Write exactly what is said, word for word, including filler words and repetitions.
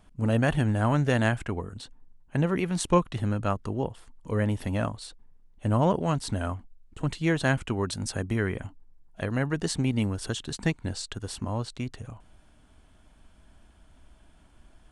When I met him now and then afterwards, I never even spoke to him about the wolf, or anything else. And all at once now, twenty years afterwards in Siberia, I remember this meeting with such distinctness to the smallest detail.